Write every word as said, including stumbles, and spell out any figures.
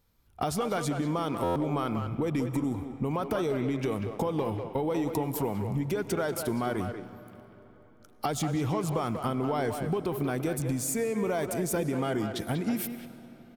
As long as you be man or woman wey dey grow, no matter your religion, color, or where you come from, you get right to marry. As you be husband and wife, both of una get the same right inside the marriage, and if